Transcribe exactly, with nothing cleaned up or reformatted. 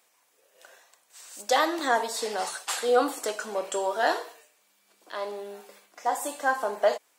Dann habe ich hier noch Triumph der Commodore, ein Klassiker von Beck.